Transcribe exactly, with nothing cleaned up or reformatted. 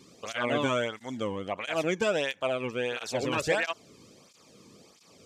Playa bonita del mundo. La playa más bonita de, para los de San Sebastián.